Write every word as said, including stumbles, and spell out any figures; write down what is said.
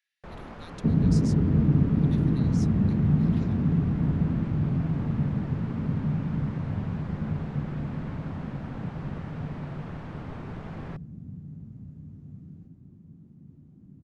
not to be necessary. And if it is, it will not help.